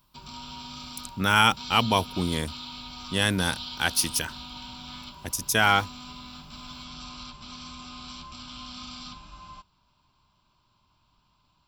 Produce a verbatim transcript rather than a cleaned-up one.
na-agbakwunye ya na achịcha achịcha